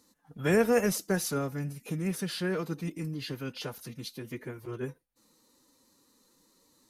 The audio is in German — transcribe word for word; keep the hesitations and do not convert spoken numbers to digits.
Wäre es besser, wenn die chinesische oder die indische Wirtschaft sich nicht entwickeln würde?